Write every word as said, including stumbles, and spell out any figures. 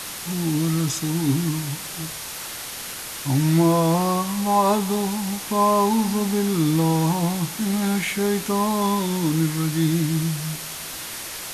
ورسوله أما بعد فأعوذ بالله من الشيطان الرجيم